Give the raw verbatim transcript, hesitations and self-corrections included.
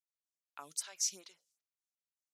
Aftrækshætte